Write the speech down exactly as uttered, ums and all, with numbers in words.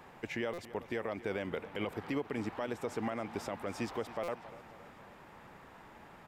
ocho yardas por tierra ante Denver. El objetivo principal esta semana ante San Francisco es parar